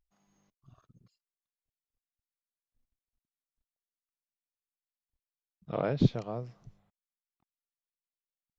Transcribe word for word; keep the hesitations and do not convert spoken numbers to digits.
Ouais, Shiraz.